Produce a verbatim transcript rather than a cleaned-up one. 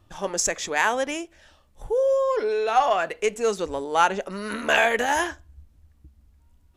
homosexuality. Oh, Lord, it deals with a lot of murder.